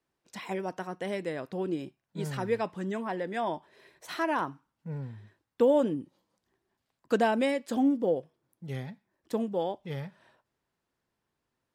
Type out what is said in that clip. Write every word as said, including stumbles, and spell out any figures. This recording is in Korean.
잘 왔다 갔다 해야 돼요. 돈이. 이 음. 사회가 번영하려면 사람, 음. 돈, 그다음에 정보. 예. 정보. 예.